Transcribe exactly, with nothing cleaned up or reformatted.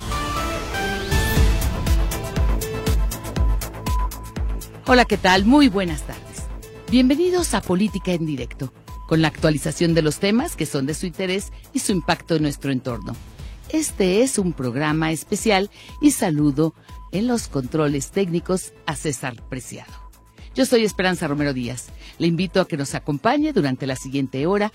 Hola, ¿qué tal? Muy buenas tardes. Bienvenidos a Política en Directo, con la actualización de los temas que son de su interés y su impacto en nuestro entorno. Este es un programa especial y saludo en los controles técnicos a César Preciado. Yo soy Esperanza Romero Díaz. Le invito a que nos acompañe durante la siguiente hora